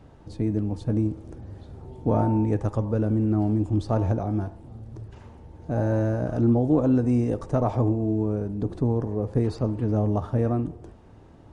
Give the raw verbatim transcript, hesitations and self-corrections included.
سيد المرسلين، وأن يتقبل منا ومنكم صالح الأعمال. الموضوع الذي اقترحه الدكتور فيصل جزاه الله خيرا